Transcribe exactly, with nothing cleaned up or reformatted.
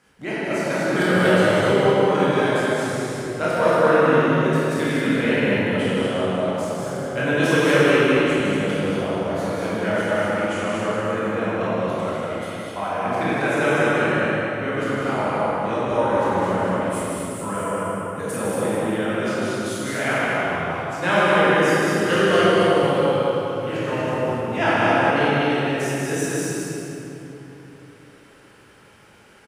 Yeah, that's that's a good strategy. So what what it is is that's why part of the it's it's gonna be the banding of each of those objects. Okay. And then just like we have limitations of each of those objects, like say we have scratch beach, no scratch beach, we don't love no scratch beach. It's fine. It's gonna that's never gonna bend. Whoever's in power, the other party is gonna scratch beach f forever until it's like, well, you know, this is this we gotta have a timeline. So now here, this is everybody wants to play with it. Yeah. Strong forward. Yeah, yeah. I mean, and it's this is